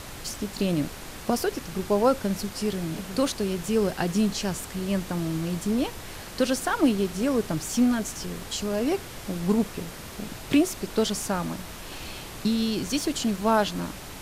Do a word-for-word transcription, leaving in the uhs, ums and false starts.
вести тренинг. По сути, это групповое консультирование. Mm-hmm. То, что я делаю один час с клиентом наедине, то же самое я делаю там семнадцать человек в группе. В принципе, то же самое. И здесь очень важно